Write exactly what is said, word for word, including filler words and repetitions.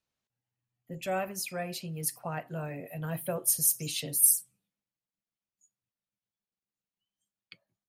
The driver's rating is quite low and I felt suspicious.